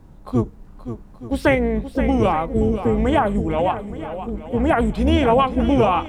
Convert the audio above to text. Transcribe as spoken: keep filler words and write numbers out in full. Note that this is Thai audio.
คือกูเซ็งกูเบื่อกูกูไม่อยากอยู่แล้วอ่ะกูไม่อยากอยู่ที่นี่แล้วอ่ะกูเบื่อ